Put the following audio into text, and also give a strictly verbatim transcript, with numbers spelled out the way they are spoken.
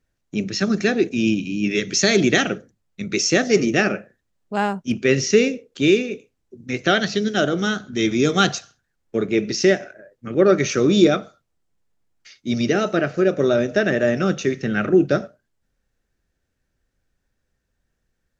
Y empezamos, claro, y, y de, empecé a delirar, empecé a delirar. Wow. Y pensé que me estaban haciendo una broma de videomatch, porque empecé a, me acuerdo que llovía y miraba para afuera por la ventana, era de noche, viste, en la ruta,